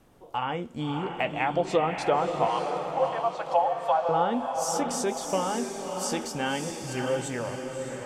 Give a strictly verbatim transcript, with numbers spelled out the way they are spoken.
I E at applesocks dot com or give us a call five nine, six six five, six nine zero zero.